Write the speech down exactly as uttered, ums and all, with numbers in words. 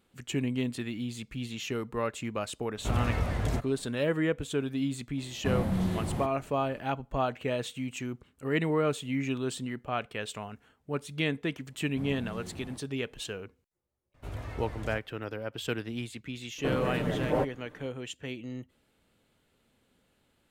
for tuning in to the Easy Peasy Show, brought to you by Sportasonic. You can listen to every episode of the Easy Peasy Show on Spotify, Apple Podcasts, YouTube, or anywhere else you usually listen to your podcast on. Once again, thank you for tuning in. Now let's get into the episode. Welcome back to another episode of the Easy Peasy Show. I am Zach here with my co-host Peyton.